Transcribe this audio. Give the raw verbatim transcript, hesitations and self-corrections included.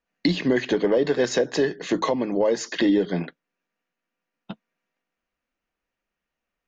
Ich möchte weitere Sätze für Common Voice kreieren.